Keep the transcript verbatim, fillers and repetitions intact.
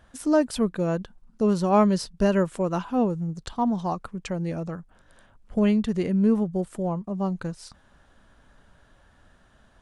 His legs were good, though his arm is better for the hoe than the tomahawk, returned the other, pointing to the immovable form of Uncas.